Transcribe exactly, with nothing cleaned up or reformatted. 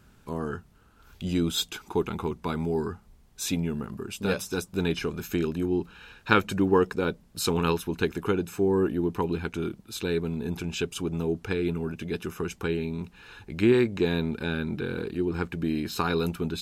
are used, quote unquote, by more senior members. That's yes. that's the nature of the field. You will have to do work that someone else will take the credit for. You will probably have to slave in internships with no pay in order to get your first paying gig, and and uh, you will have to be silent when the